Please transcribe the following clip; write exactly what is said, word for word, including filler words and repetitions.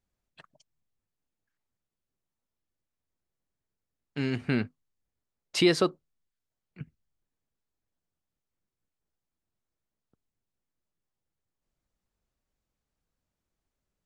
Ujú. Sí, eso,